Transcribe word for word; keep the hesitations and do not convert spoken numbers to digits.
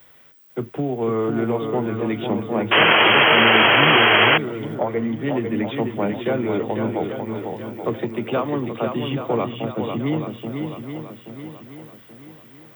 Pour euh, le lancement des élections provinciales, organiser les élections provinciales en novembre. Donc c'était clairement une stratégie pour la France insoumise.